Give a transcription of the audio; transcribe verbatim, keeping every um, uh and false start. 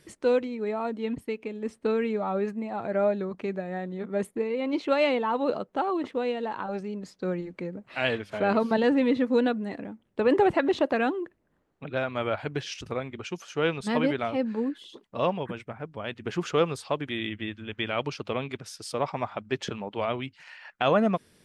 ستوري ويقعد يمسك الستوري وعاوزني اقرا له كده يعني، بس يعني شوية يلعبوا يقطعوا وشوية لا عاوزين ستوري وكده. عارف فهم عارف. لازم يشوفونا بنقرا. طب انت بتحب الشطرنج؟ لا ما بحبش الشطرنج، بشوف شويه من ما اصحابي بيلعبوا. بتحبوش؟ اه ما مش بحبه عادي، بشوف شويه من اصحابي بي... بي... اللي بيلعبوا شطرنج، بس الصراحه ما حبيتش الموضوع قوي، او انا ما